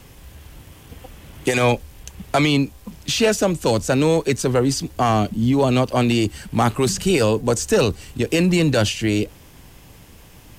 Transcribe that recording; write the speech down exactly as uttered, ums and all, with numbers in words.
You know, I mean, share some thoughts. I know it's a very, uh, you are not on the macro scale, but still, you're in the industry.